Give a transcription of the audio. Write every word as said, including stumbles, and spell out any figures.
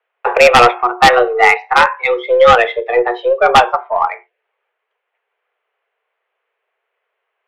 Apriva lo sportello di destra e un signore sui trentacinque balza fuori.